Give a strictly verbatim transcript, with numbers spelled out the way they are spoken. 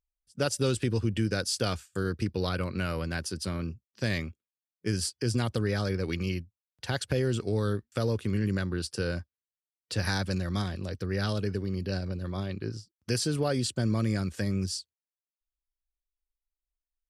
that's those people who do that stuff for people I don't know, and that's its own thing, is is not the reality that we need taxpayers or fellow community members to to have in their mind. Like, the reality that we need to have in their mind is, this is why you spend money on things